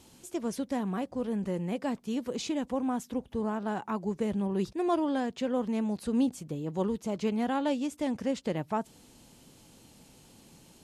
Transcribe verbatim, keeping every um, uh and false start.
Este văzută mai curând negativ și reforma structurală a guvernului. Numărul celor nemulțumiți de evoluția generală este în creștere față